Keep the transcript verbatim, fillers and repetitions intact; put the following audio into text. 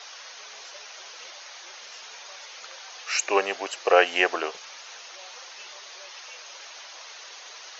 Что-нибудь про еблю.